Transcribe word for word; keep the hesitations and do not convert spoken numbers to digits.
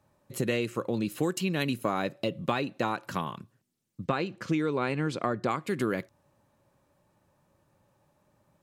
today for only fourteen ninety-five at Byte dot com. Byte clear liners are doctor direct.